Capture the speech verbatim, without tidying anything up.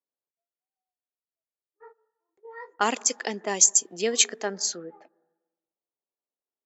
артик энд асти девочка танцует